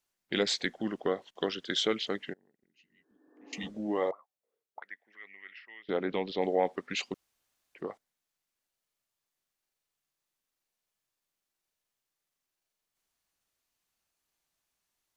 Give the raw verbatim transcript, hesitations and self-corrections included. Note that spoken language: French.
Et là, c'était cool, quoi. Quand j'étais seul, c'est vrai que j'ai plus le goût à, à découvrir de nouvelles choses et aller dans des endroits un peu plus reculés, tu vois.